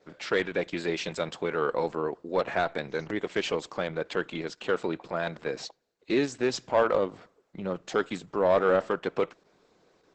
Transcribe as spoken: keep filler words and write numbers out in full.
traded accusations on Twitter over what happened, and Greek officials claim that Turkey has carefully planned this. Is this part of, you know, Turkey's broader effort to put